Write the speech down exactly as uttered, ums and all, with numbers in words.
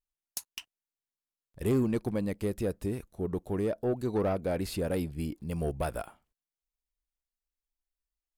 Riu nĩ kũmenyekete atĩ kũndũ kũrĩa ũngĩgũra ngari cia raithi nĩ Mombatha.